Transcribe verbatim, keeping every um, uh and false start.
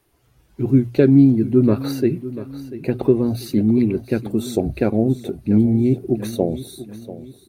Rue Camille Demarçay, quatre-vingt-six mille quatre cent quarante Migné-Auxances